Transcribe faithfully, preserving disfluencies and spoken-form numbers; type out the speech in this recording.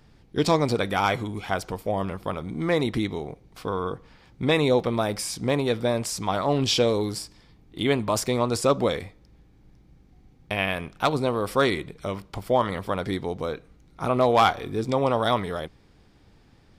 You're talking to the guy who has performed in front of many people for many open mics, many events, my own shows, even busking on the subway. And I was never afraid of performing in front of people, but I don't know why. There's no one around me right now.